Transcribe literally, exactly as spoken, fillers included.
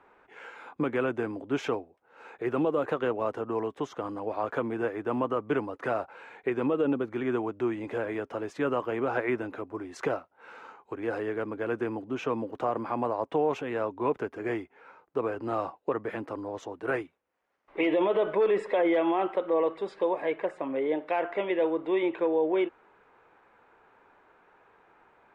magaalada Muqdisho. ciidamada ka qayb qaata dhoolatuskana waxaa ka mid ah ciidamada birmadka, ciidamada nabadgelyada wadooyinka iyo talisyada qaybaha ciidanka booliiska. wariyahayaga magaalada Muqdisho Muqtaar Maxamed Catoosh ayaa goobta tagay dabeedna warbixinta noo soo diray. ciidamada booliiska ayaa maanta dhoolatuska waxay ka sameeyeen qaar ka mid ah wadooyinka waaweyn